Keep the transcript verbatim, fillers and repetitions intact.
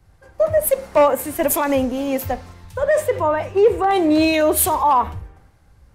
Todo esse povo, Cícero flamenguista, todo esse povo é Ivanilson, ó.